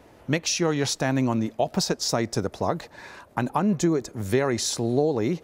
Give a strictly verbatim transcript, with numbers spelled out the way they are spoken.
Make sure you're standing on the opposite side to the plug and undo it very slowly